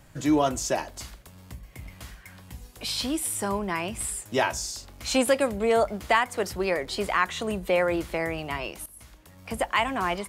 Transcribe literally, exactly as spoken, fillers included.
do on set? She's so nice. Yes. She's like a real, that's what's weird. She's actually very, very nice. Because I don't know, I just